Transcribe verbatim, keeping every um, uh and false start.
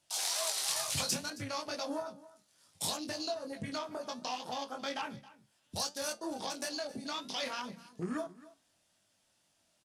เพราะฉะนั้นพี่น้องไม่ต้องห่วงคอนเทนเนอร์นี่พี่น้องไม่ต้องต่อคอกันไปดันพอเจอตู้คอนเทนเนอร์พี่น้องถอยห่างรถ